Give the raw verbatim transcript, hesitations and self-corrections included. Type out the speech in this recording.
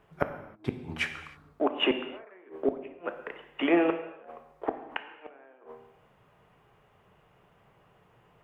птенчик. Очень, очень сильно